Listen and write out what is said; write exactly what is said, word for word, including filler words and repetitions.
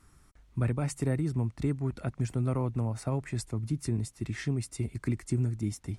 Борьба с терроризмом требует от международного сообщества бдительности, решимости и коллективных действий.